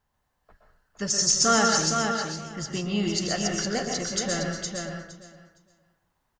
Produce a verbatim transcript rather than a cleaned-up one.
The society has been used as a collective term.